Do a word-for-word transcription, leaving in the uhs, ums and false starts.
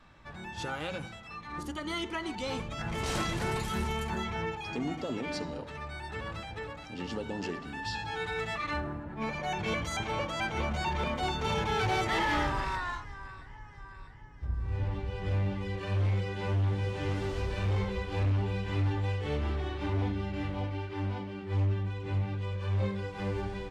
Já era? Você tá nem aí pra ninguém. Você tem muito talento, Samuel. A gente vai dar um jeito nisso.